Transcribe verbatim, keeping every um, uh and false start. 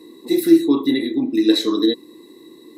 ¿Qué frijol tiene que cumplir las órdenes?